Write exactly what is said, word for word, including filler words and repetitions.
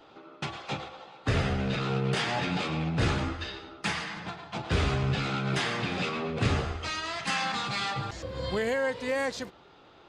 We're here at the Action